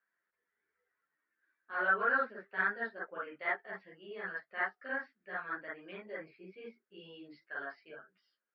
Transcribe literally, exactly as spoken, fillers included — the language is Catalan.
Elabora els estàndards de qualitat a seguir en les tasques de manteniment d'edificis i instal·lacions.